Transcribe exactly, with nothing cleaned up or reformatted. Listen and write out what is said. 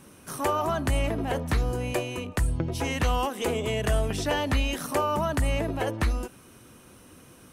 خانه متوی چراغ روشنی خانه متوی